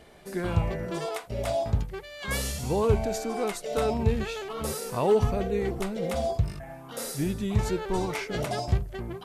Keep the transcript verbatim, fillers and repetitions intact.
gern. Wolltest du das dann nicht auch erleben, wie diese Burschen